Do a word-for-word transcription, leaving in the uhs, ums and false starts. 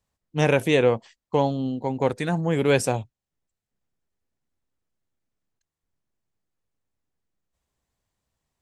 Me refiero, con, con cortinas muy gruesas.